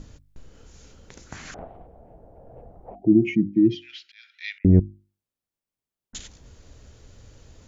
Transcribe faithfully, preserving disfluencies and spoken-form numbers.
Включи песню Stand Eminem.